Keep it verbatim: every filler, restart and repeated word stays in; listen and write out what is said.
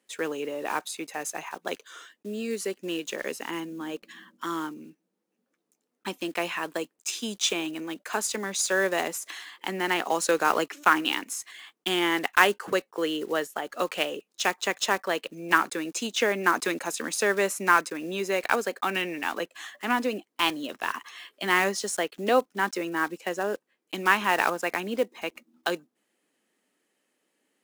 related aptitude tests. I had like music majors and like um I think I had like teaching and like customer service, and then I also got like finance. And I quickly was like, okay, check, check, check, like not doing teacher, not doing customer service, not doing music. I was like, oh, no, no, no, like I'm not doing any of that. And I was just like, nope, not doing that, because I, in my head, I was like, I need to pick a